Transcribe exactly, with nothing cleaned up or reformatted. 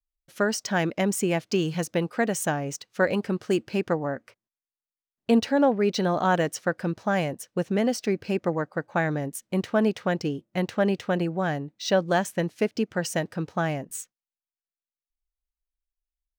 First time M C F D has been criticized for incomplete paperwork. Internal regional audits for compliance with ministry paperwork requirements in twenty twenty and twenty twenty-one showed less than fifty percent compliance.